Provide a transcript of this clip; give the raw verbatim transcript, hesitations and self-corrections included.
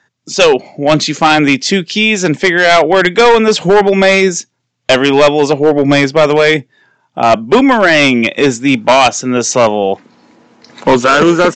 So, once you find the two keys and figure out where to go in this horrible maze, every level is a horrible maze, by the way, uh, Boomerang is the boss in this level. Oh, is that who's that